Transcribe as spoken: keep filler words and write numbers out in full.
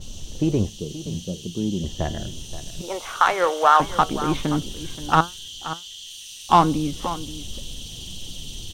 feeding stations at the breeding center. The entire wild population uh, uh, on these on these